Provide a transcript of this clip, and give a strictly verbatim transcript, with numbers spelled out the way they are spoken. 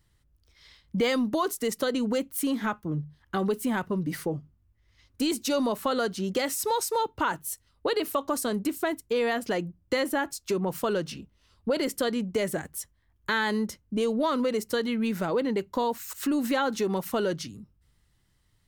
Dem both dey study wetin happen and wetin happen before. Dis geomorphology get small small parts wey dey focus on different areas like desert geomorphology, wey dey study desert, and the one wey dey study river wey dem dey call fluvial geomorphology.